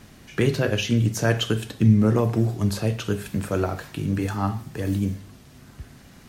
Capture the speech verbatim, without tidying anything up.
Später erschien die Zeitschrift im Möller Buch- und Zeitschriftenverlag GmbH, Berlin.